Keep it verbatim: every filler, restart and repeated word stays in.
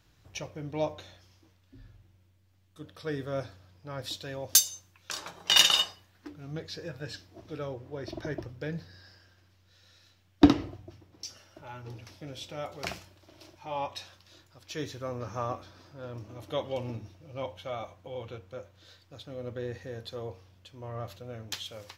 chopping block, good cleaver, knife steel. I'm going to mix it in this good old waste paper bin, and I'm going to start with heart. I've cheated on the heart. Um, I've got one, an ox heart ordered, but that's not going to be here till tomorrow afternoon. So